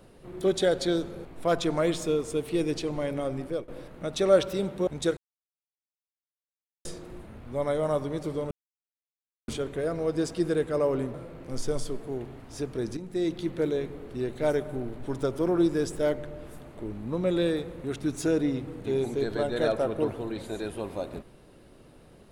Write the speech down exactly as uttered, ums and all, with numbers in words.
tot ceea ce facem aici să, să fie de cel mai înalt nivel. În același timp, încercăm, doamna Ioana Dumitru, domnul Cercăianu, o deschidere ca la Olimp, în sensul cu se prezinte echipele, fiecare cu purtătorul lui de steag, cu numele, eu știu, țării. Din punct de vedere al protocolului sunt rezolvate.